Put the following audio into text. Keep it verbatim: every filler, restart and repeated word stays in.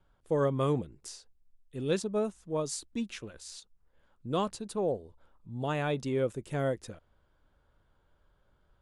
For a moment, Elizabeth was speechless. Not at all my idea of the character.